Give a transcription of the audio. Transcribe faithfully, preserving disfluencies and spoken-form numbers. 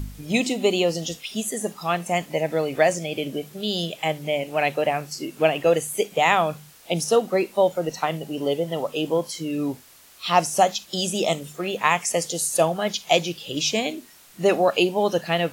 YouTube videos and just pieces of content that have really resonated with me. And then when I go down to, when I go to sit down, I'm so grateful for the time that we live in, that we're able to have such easy and free access to so much education that we're able to kind of